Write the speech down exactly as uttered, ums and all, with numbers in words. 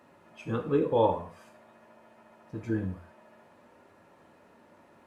Gently off to dreamland.